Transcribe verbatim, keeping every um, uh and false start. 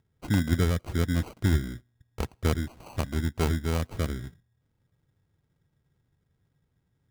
Figurazione stile. Per stabilità